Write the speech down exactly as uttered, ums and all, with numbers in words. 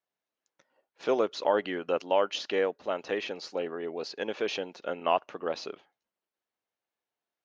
Phillips argued that large-scale plantation slavery was inefficient and not progressive.